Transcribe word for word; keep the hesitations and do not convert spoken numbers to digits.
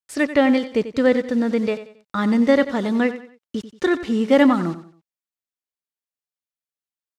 Tax റിട്ടേണിൽ തെറ്റുവരുത്തുന്നതിന്റെ അനന്തരഫലങ്ങൾ ഇത്ര ഭീകരമാണോ?